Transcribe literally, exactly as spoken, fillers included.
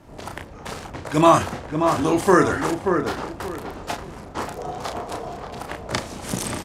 Come on, come on, a little further, a little further.